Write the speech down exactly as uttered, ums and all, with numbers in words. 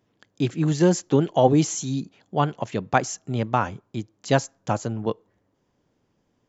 If users don't always see one of your bikes nearby, it just doesn't work.